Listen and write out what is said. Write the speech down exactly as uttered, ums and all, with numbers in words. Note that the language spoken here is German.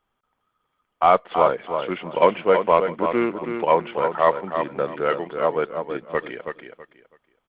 A zwei. Zwischen Braunschweig-Watenbüttel und Braunschweig-Hafen dienen dann Bergungsarbeiten den Verkehr.